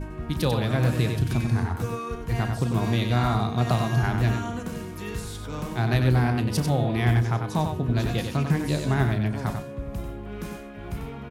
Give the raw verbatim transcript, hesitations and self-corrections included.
พี่โจเนี่ยก็จะเตรียมชุดคำถามนะครับคุณหมอเมย์ก็มาตอบคำถามอย่างในเวลาหนึ่งชั่วโมงเนี่ยนะครับครอบคลุมรายละเอียดค่อนข้างเยอะมากเลยนะครับ